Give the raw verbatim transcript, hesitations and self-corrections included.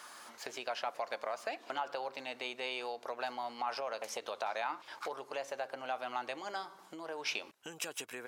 să zic așa, foarte proaste. În altă ordine de idei, o problemă majoră este dotarea. Ori lucrurile astea, dacă nu le avem la îndemână, nu reușim. În ceea ce privește